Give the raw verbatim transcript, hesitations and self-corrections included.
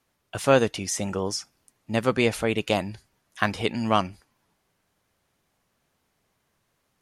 A further two singles, "Never Be Afraid Again" and "Hit and Run".